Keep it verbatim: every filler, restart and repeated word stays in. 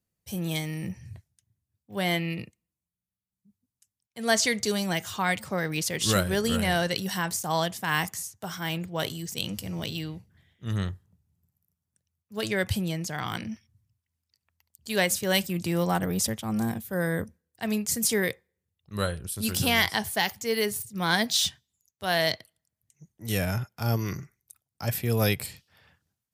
opinion, when unless you're doing like hardcore research right, to really right. know that you have solid facts behind what you think and what you mm-hmm. what your opinions are on. Do you guys feel like you do a lot of research on that? For I mean, since you're right, since you can't affect it as much, but yeah, um, I feel like